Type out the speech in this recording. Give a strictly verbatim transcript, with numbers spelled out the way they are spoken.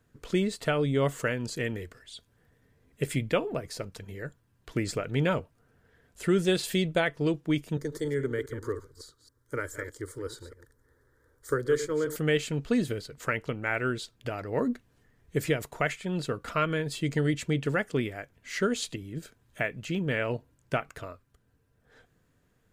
please tell your friends and neighbors. If you don't like something here, please let me know. Through this feedback loop, we can continue to make improvements, and I thank you for listening. For additional information, please visit franklin matters dot org. If you have questions or comments, you can reach me directly at suresteve at gmail dot com.